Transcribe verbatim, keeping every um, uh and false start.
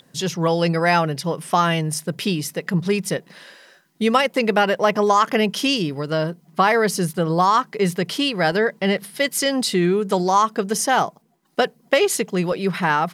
It's just rolling around until it finds the piece that completes it. You might think about it like a lock and a key, where the virus is the lock, is the key rather, and it fits into the lock of the cell. But basically what you have